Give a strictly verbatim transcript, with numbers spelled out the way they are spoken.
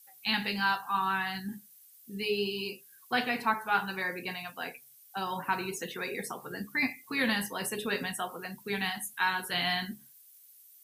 amping up on the, like I talked about in the very beginning of like, oh, how do you situate yourself within queer- queerness? Well, I situate myself within queerness as in